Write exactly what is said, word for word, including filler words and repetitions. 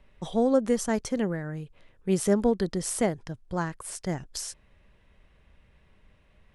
The whole of this itinerary resembled a descent of black steps.